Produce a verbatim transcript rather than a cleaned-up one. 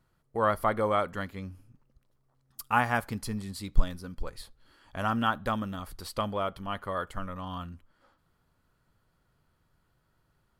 or if I go out drinking, I have contingency plans in place. And I'm not dumb enough to stumble out to my car, turn it on,